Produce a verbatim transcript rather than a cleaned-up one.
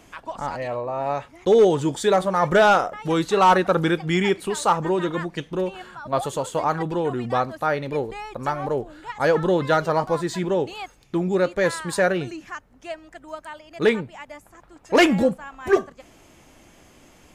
Ah elah. Tuh Zuxi langsung nabrak. Boichi lari terbirit-birit. Susah bro jaga bukit bro. Nggak sosok-sokan lu bro. Dibantai nih bro. Tenang bro. Ayo bro jangan salah posisi bro. Tunggu red pace Miseri. Link. Link goblok.